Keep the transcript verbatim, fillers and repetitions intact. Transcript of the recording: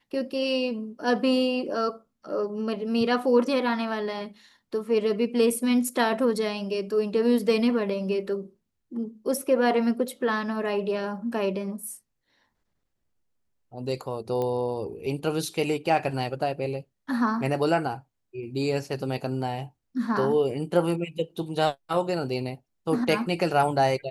क्योंकि अभी अ, अ, मेर- मेरा फोर्थ ईयर आने वाला है। तो फिर अभी प्लेसमेंट स्टार्ट हो जाएंगे तो इंटरव्यूज देने पड़ेंगे, तो उसके बारे में कुछ प्लान और आइडिया, गाइडेंस। देखो तो इंटरव्यूज के लिए क्या करना है पता है पहले। हाँ। मैंने बोला ना कि डी एस है तुम्हें करना है। हाँ। तो इंटरव्यू में जब तुम जाओगे ना देने, तो हाँ। टेक्निकल राउंड आएगा।